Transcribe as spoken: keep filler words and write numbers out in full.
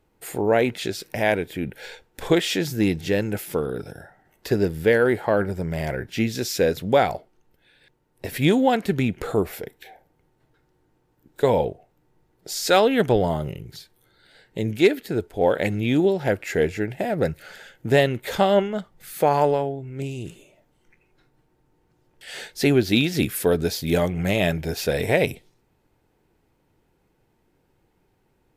self-righteous attitude pushes the agenda further to the very heart of the matter. Jesus says, well, if you want to be perfect, go, sell your belongings and give to the poor, and you will have treasure in heaven. Then come, follow me. See, it was easy for this young man to say, hey,